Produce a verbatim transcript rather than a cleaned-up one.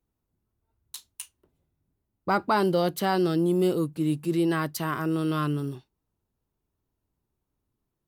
Kpakpando ọcha nọ n'ime okirikiri na-acha anụnụ anụnụ.